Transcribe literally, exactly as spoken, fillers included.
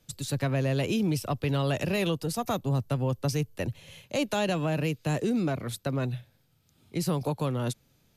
pystyssä käveleelle ihmisapinalle reilut satatuhatta vuotta sitten. Ei taida vain riittää ymmärrys tämän ison kokonaisuuden